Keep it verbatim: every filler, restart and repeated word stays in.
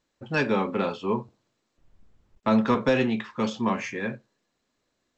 następnego obrazu. Pan Kopernik w kosmosie.